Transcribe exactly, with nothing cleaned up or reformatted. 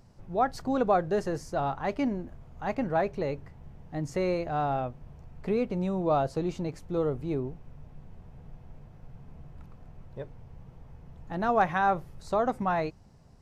What's cool about this is uh, I can I can right click and say uh, create a new uh, Solution Explorer view. Yep. And now I have sort of my